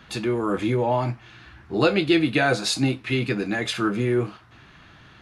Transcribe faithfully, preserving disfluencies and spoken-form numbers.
to do a review on. Let me give you guys a sneak peek of the next review.